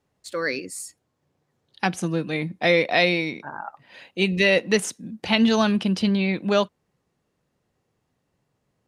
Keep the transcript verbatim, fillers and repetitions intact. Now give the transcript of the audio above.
stories. Absolutely. I, I, wow. the, this pendulum continue will